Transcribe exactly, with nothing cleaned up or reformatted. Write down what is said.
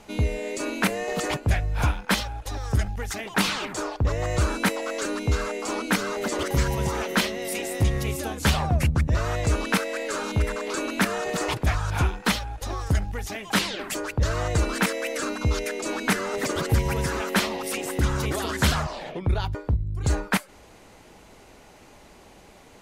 Yeah, yeah. Represent. Un rap